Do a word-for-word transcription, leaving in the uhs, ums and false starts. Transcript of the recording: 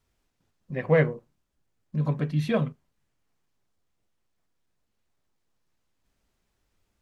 de juego, de competición.